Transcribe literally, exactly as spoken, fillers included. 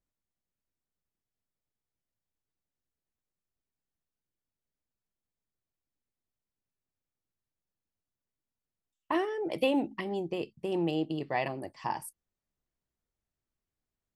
Um, they, I mean, they they may be right on the cusp.